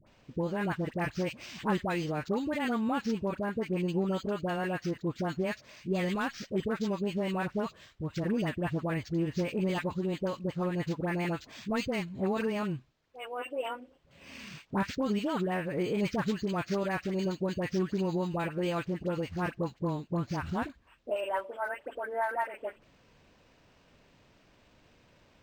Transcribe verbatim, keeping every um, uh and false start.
podrán acercarse al País Vasco. Un verano más importante que ningún otro, dadas las circunstancias, y además el próximo quince de marzo pues termina el plazo para inscribirse en el acogimiento de jóvenes ucranianos. Maite, eguerdión. Eguerdión. ¿Has podido hablar en estas últimas horas, teniendo en cuenta este último bombardeo al centro de Kharkov con, con Sahar? Eh, la última vez que he podido hablar es que